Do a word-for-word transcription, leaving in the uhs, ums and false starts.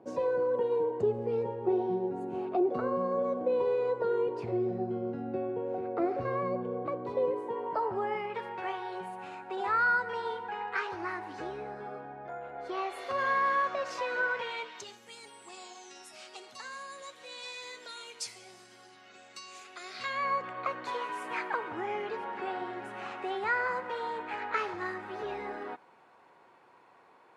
shown in different ways, and all of them are true. A hug, a kiss, a word of praise, they all mean I love you. Yes, love is shown in different ways, and all of them are true. A hug, a kiss, a word of praise, they all mean I love you.